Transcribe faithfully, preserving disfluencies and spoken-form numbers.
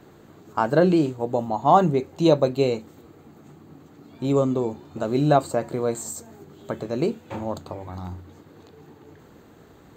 ಅದರಲ್ಲಿ ಒಬ್ಬ ಮಹಾನ್ ವ್ಯಕ್ತಿಯ ಬಗ್ಗೆ ಈ ಒಂದು ದ ವಿಲ್ ಆಫ್ ಸ್ಯಾಕ್ರಿಫೈಸ್ ಪಠ್ಯದಲ್ಲಿ ನೋಡ್ತಾ ಹೋಗೋಣ.